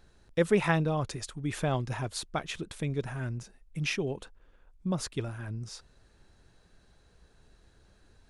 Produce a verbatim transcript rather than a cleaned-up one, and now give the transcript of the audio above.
Every hand artist will be found to have spatulate-fingered hands, in short, muscular hands.